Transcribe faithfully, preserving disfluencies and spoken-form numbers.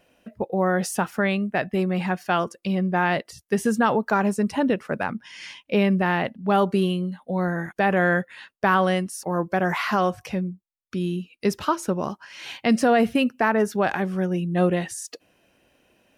or suffering that they may have felt, and that this is not what God has intended for them, and that well-being or better balance or better health can be, is possible. And so I think that is what I've really noticed